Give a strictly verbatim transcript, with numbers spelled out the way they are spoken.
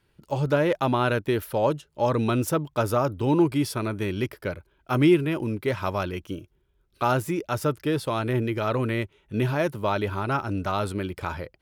عہدۂ امارتِ فوج اور منصب قضا دونوں کی سندیں لکھ کر امیر نے ان کے حوالے کیں۔ قاضی اسد کے سوانح نگاروں نے نہایت والہانہ انداز میں لکھا ہے۔